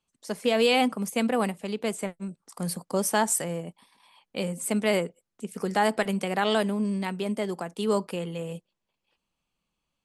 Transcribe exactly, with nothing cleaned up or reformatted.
Sofía, bien, como siempre. Bueno, Felipe se- con sus cosas, eh, eh, siempre dificultades para integrarlo en un ambiente educativo que le,